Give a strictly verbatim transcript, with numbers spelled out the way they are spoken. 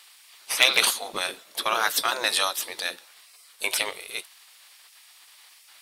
خیلی خوبه، تو رو حتما نجات میده. این که